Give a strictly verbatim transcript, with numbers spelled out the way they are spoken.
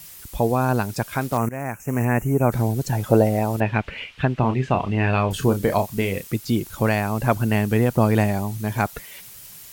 เพราะว่าหลังจากขั้นตอนแรกใช่ไหมฮะที่เราทำความเข้าใจเขาแล้วนะครับขั้นตอนที่สองเนี่ยเราชวนไปออกเดทไปจีบเขาแล้วทำคะแนนไปเรียบร้อยแล้วนะครับ